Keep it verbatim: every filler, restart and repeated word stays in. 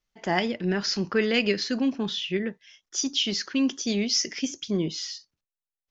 bataille meurt son collègue second consul, Titus Quinctius Crispinus.